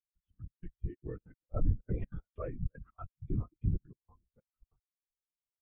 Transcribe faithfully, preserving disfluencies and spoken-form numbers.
dictate where things. I mean, I mean, right? And I, you know, in the